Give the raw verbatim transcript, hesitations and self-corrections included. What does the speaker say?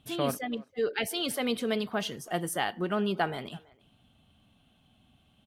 I think, you sent me too, I think you sent me too many questions at the set. We don't need that many.